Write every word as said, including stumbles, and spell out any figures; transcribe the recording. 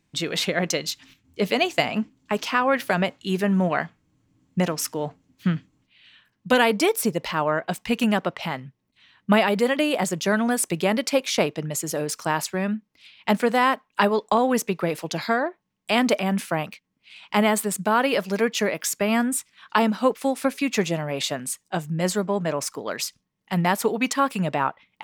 Jewish heritage. If anything, I cowered from it even more. Middle school. Hmm. But I did see the power of picking up a pen. My identity as a journalist began to take shape in Missus O's classroom, and for that, I will always be grateful to her and to Anne Frank. And as this body of literature expands, I am hopeful for future generations of miserable middle schoolers. And that's what we'll be talking about